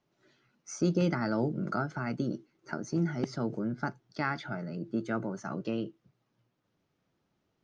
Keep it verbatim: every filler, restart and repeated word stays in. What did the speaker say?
司機大佬唔該快啲，頭先喺掃管笏加財里跌左部手機